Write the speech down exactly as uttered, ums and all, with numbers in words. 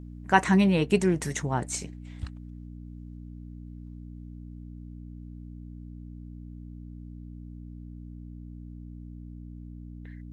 그러니까 당연히 애기들도 좋아하지.